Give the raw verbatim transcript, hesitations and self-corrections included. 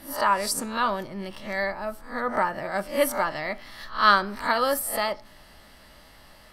daughter Simone in the care of her brother, of his brother, um, Carlos set